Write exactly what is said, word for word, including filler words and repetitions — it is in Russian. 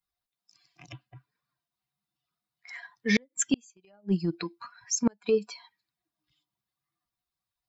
женские сериалы ютуб смотреть